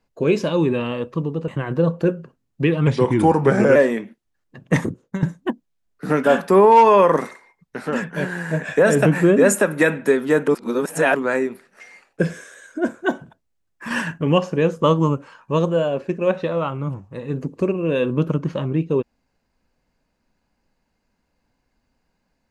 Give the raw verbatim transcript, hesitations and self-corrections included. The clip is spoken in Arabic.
كويسه قوي. ده الطب البيطري، احنا عندنا الطب بيبقى ماشي كده. دكتور بهايم. دكتور. يا اسطى يا الدكتور. اسطى، بجد بجد دكتور بس عارف بهايم. مصر يا اسطى واخده واخده فكره وحشه قوي عنهم. الدكتور البيطري ده في امريكا